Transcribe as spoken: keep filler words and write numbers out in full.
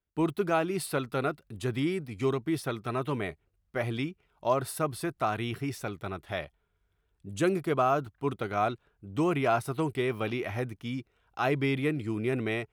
پرتگالی سلطنت جدید یورپی سلطنتوں میں پہلی اور سب سے تاریخی سلطنت ہے جنگ کے بعد پرتگال دو ریاستوں کے ولی عہد کی آئیبیرین یونین میں.